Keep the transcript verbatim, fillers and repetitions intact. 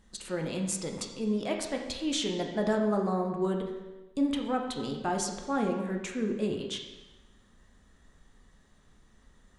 for an instant in the expectation that Madame Lalande would interrupt me by supplying her true age.